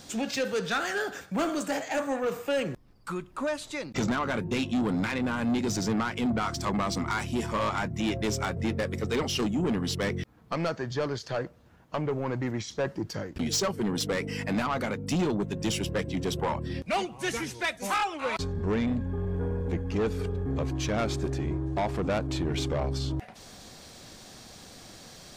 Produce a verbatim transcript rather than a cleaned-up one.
with your vagina? When was that ever a thing? Good question. Because now I gotta date you and ninety-nine niggas is in my inbox talking about some I hit her, I did this, I did that, because they don't show you any respect. I'm not the jealous type. I'm the want to be respected type. Yourself in respect, and now I gotta deal with the disrespect you just brought. No disrespect tolerated. Bring the gift of chastity. Offer that to your spouse.